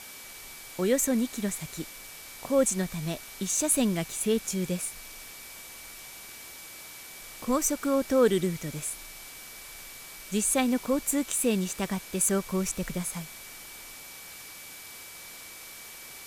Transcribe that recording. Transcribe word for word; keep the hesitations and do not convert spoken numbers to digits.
およそにキロ先、工事のため一車線が規制中です。高速を通るルートです。実際の交通規制に従って走行してください。